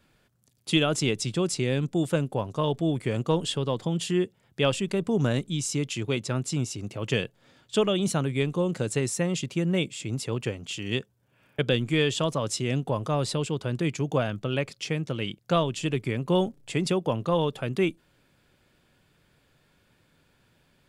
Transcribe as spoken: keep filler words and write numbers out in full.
据了解，几周前，部分广告部员工收到通知，表示该部门一些职位将进行调整，受到影响的员工可在三十天内寻求转职。而本月稍早前，广告销售团队主管 Blake Chandler 告知了员工，全球广告团队